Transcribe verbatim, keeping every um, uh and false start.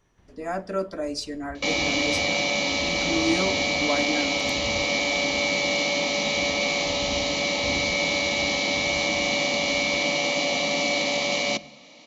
El teatro tradicional de Indonesia, incluido wayang.